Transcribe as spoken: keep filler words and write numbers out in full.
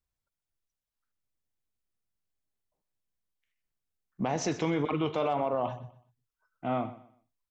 بحس التومي برضو طالع مره واحده. اه.